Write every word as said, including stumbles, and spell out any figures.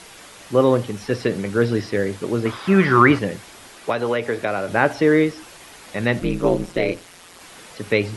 a little inconsistent in the Grizzlies series, but was a huge reason why the Lakers got out of that series and then beat Golden State to face